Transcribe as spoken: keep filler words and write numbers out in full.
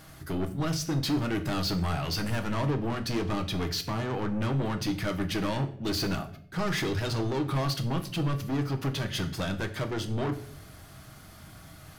with less than two hundred thousand miles and have an auto warranty about to expire or no warranty coverage at all? Listen up. CarShield has a low-cost month-to-month vehicle protection plan that covers more